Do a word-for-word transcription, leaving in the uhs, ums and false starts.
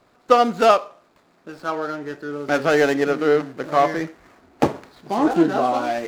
Thumbs up. This is how we're going to get through those. That's how you're going to get it through? The coffee? Sponsored by